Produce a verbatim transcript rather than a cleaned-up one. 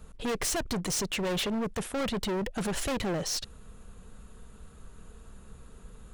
He accepted the situation with the fortitude of a fatalist.